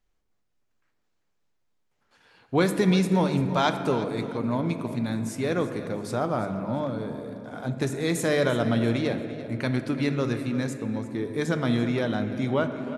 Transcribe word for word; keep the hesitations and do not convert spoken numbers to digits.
O este mismo impacto económico, financiero que causaba, ¿no? Eh, antes esa era la mayoría. En cambio, tú bien lo defines como que esa mayoría, la antigua,